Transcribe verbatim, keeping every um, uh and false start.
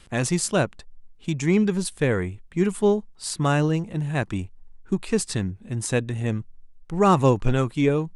As he slept, he dreamed of his fairy, beautiful, smiling, and happy, who kissed him and said to him, "Bravo, Pinocchio!